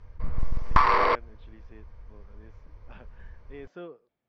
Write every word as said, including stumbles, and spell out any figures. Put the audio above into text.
I can't actually say it. Well, it is. Okay, so